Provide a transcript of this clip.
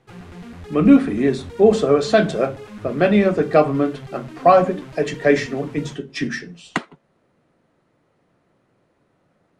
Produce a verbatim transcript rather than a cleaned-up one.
Manufi is also a centre for many of the government and private educational institutions.